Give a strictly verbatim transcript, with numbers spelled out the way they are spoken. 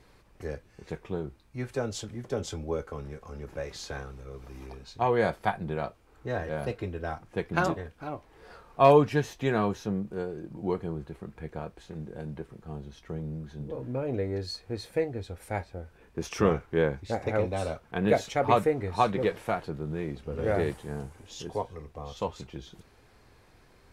Yeah, it's a clue. You've done some. You've done some work on your on your bass sound over the years. Oh yeah, fattened it up. Yeah, yeah. thickened it up. Thickened How? it. How? Oh, just you know, some uh, working with different pickups and and different kinds of strings and. Well, mainly his his fingers are fatter. It's true. Yeah, he's that thickened that up. And it's chubby hard, fingers. Hard to get fatter than these, but yeah. I did. Yeah, squat little bastards. Sausages.